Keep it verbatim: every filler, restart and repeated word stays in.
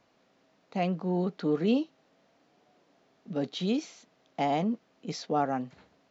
Tanguturi Verghese and Iswaran